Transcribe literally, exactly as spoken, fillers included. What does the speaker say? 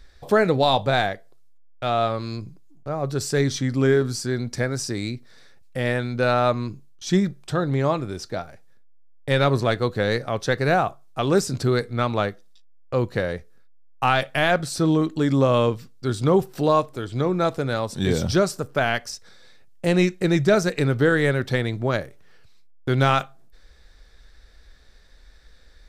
A friend a while back, um, well, I'll just say she lives in Tennessee, and um, she turned me on to this guy. And I was like, okay, I'll check it out. I listened to it, and I'm like, okay. I absolutely love, there's no fluff, there's no nothing else. Yeah. It's just the facts. And he and he does it in a very entertaining way. They're not